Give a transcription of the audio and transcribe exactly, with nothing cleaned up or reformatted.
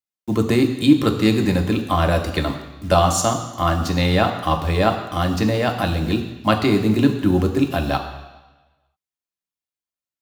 രൂപത്തെ ഈ പ്രത്യേക ദിനത്തിൽ ആരാധിക്കണം. ദാസ, ആഞ്ജനേയ, അഭയ, ആഞ്ജനേയ അല്ലെങ്കിൽ മറ്റേതെങ്കിലും രൂപത്തിൽ അല്ല.